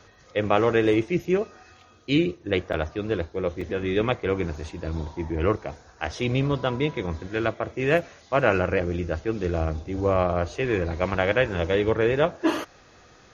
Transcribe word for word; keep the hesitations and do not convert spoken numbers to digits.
en valor el edificio y la instalación de la Escuela Oficial de Idiomas, que es lo que necesita el municipio de Lorca. Asimismo también que contemple las partidas para la rehabilitación de la antigua sede de la Cámara Agraria en la calle Corredera